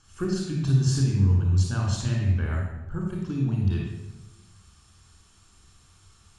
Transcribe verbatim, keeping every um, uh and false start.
frisked into the sitting room and was now standing there, perfectly winded.